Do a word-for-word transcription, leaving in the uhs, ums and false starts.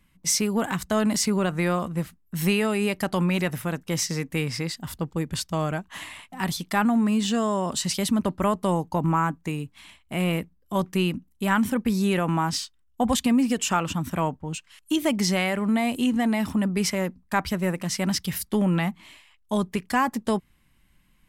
Σίγουρα, αυτό είναι σίγουρα δύο, δύο ή εκατομμύρια διαφορετικές συζητήσεις, αυτό που είπες τώρα. Αρχικά νομίζω σε σχέση με το πρώτο κομμάτι ε, ότι οι άνθρωποι γύρω μας, όπως και εμείς για τους άλλους ανθρώπους, ή δεν ξέρουν ή δεν έχουν μπει σε κάποια διαδικασία να σκεφτούν ότι κάτι το